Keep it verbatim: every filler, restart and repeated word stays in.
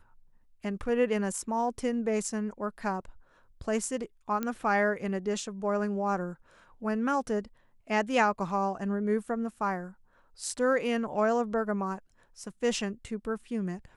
and put it in a small tin basin or cup. Place it on the fire in a dish of boiling water. When melted, add the alcohol and remove from the fire. Stir in oil of bergamot, sufficient to perfume it.